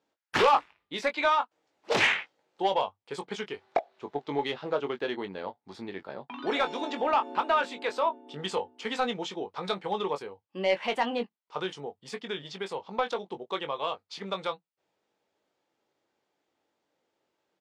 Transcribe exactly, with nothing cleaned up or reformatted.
으악! 이 새끼가! 또 와봐. 계속 패줄게. 조폭두목이 한 가족을 때리고 있네요. 무슨 일일까요? 우리가 누군지 몰라. 감당할 수 있겠어? 김비서, 최 기사님 모시고 당장 병원으로 가세요. 네, 회장님. 다들 주목. 이 새끼들 이 집에서 한 발자국도 못 가게 막아. 지금 당장.